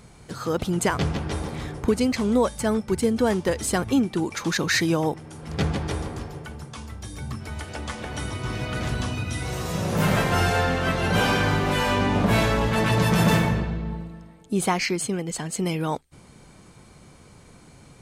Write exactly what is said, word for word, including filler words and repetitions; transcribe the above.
和平奖。普京承诺将不间断地向印度出售石油。以下是新闻的详细内容。